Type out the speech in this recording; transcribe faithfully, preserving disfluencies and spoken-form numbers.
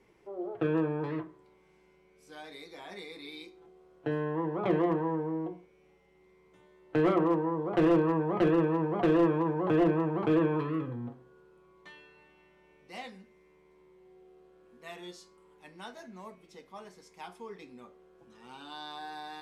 Sari gari ri. Then there is another note which I call as a scaffolding note.